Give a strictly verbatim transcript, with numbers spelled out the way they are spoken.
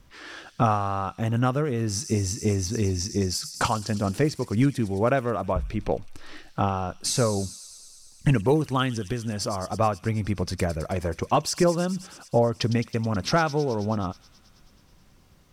Uh, and another is is is is is content on Facebook or YouTube or whatever about people. Uh, so, you know, both lines of business are about bringing people together, either to upskill them or to make them want to travel or want to